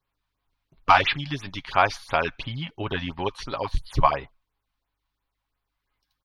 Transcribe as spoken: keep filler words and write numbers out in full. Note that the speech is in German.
Beispiele sind die Kreiszahl Pi oder die Wurzel aus zwei.